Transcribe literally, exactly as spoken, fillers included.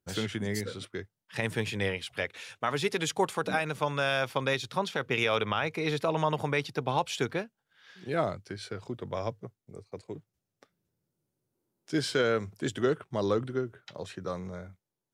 Functioneringsgesprek. Geen functioneringsgesprek. Maar we zitten dus kort voor het einde van, uh, van deze transferperiode, Mike. Is het allemaal nog een beetje te behapstukken? Ja, het is uh, goed te behappen. Dat gaat goed. Het is, uh, het is druk, maar leuk druk. Als je dan uh,